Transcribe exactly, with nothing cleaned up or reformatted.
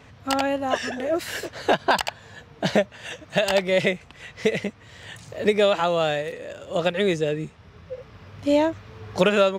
Oh, that one. Okay. Aniga waxa waay waa qanciyaysaa adii. Yeah. Quruxda